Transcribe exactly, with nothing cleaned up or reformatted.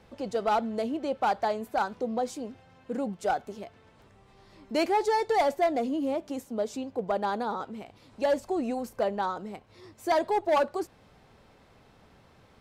के जवाब नहीं दे पाता इंसान तो मशीन रुक जाती है। देखा जाए तो ऐसा नहीं है कि इस मशीन को बनाना आम है या इसको यूज करना आम है। सड़कों पॉट को